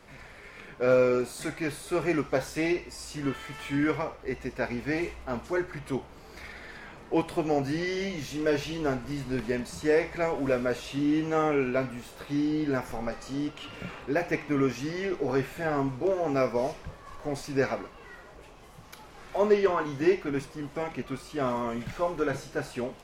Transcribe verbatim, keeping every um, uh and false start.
Euh, ce que serait le passé si le futur était arrivé un poil plus tôt. Autrement dit, j'imagine un dix-neuvième siècle où la machine, l'industrie, l'informatique, la technologie auraient fait un bond en avant considérable. En ayant à l'idée que le steampunk est aussi un, une forme de la citation,